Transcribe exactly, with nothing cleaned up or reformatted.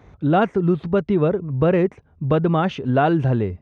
लाचलुचपतीवर बरेच बदमाश लाल झाले.